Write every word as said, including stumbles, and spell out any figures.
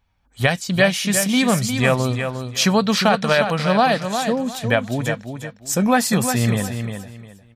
Я тебя я счастливым, счастливым сделаю. сделаю. Чего душа Чего твоя душа пожелает, все у тебя будет. будет. Согласился Емеля.